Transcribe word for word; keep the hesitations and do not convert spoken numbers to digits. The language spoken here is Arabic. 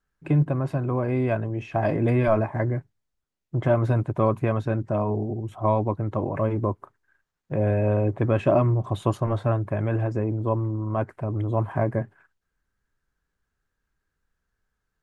انت مثلا اللي هو ايه يعني مش عائلية ولا حاجة، مش شقة مثلا انت تقعد فيها مثلا انت وصحابك انت وقرايبك، اه تبقى شقة مخصصة مثلا تعملها زي نظام مكتب، نظام حاجة.